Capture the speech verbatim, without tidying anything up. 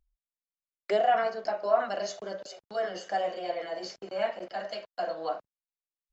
Gerra amaitutakoan berreskuratu zituen Euskal Herriaren Adiskideak elkarteko karguak.